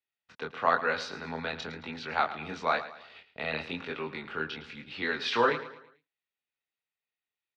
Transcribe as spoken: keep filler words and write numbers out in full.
the progress and the momentum and things that are happening in his life. And I think that it'll be encouraging for you to hear the story.